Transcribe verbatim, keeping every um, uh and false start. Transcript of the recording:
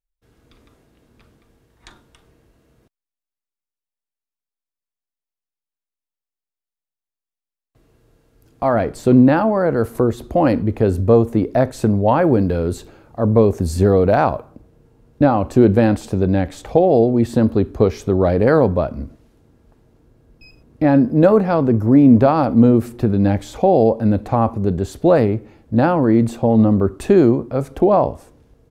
All right, so now we're at our first point because both the X and Y windows are both zeroed out. Now, to advance to the next hole, we simply push the right arrow button. And note how the green dot moved to the next hole and the top of the display now reads hole number two of twelve.